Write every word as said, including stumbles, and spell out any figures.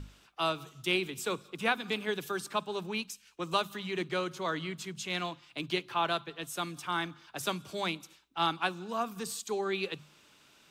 of David. So if you haven't been here the first couple of weeks, would love for you to go to our YouTube channel and get caught up at, at some time, at some point. Um, I love the story